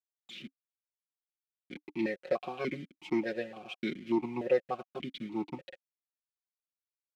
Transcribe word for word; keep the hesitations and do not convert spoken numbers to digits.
Eee, katılıyorum. Söylediğin gibi, işte, zorunlu bırakmadıkları için zaten